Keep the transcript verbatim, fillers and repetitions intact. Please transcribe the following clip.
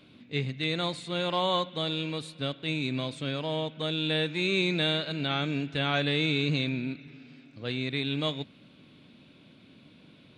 اهدنا الصراط المستقيم صراط الذين أنعمت عليهم غير المغضوب